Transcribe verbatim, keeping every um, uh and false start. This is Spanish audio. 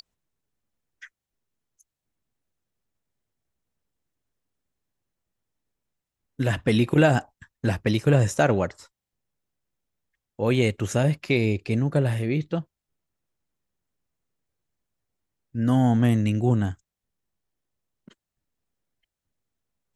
Las películas, las películas de Star Wars. Oye, ¿tú sabes que, que nunca las he visto? No, men, ninguna.